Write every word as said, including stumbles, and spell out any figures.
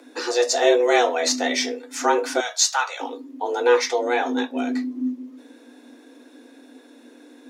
has its own railway station, Frankfurt Stadion, on the national rail network.